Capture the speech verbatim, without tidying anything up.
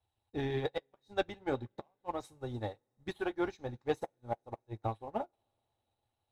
Ee, en başında bilmiyorduk. Daha sonrasında yine bir süre görüşmedik vesaire üniversite başladıktan sonra.